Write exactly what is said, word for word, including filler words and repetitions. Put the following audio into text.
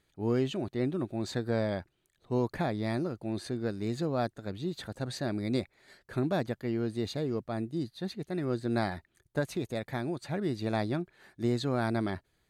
为用电动的公司个和卡研乐公司个雷子哇这个比车他不三个呢，看吧这个有这些有本地这些单位子呢，得去在看我差别起来样雷子啊那么。